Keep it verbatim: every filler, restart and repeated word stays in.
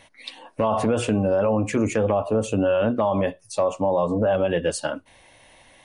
Ratibə sünnələri, on iki rükət ratibə sünnələrini daimiyyətli çalışmaq lazımdır, əməl edəsən.